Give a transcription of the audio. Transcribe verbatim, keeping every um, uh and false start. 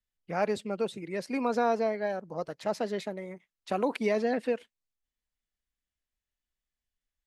यार इसमें तो सीरियसली मजा आ जाएगा यार, बहुत अच्छा सजेशन है ये। चलो किया जाए फिर।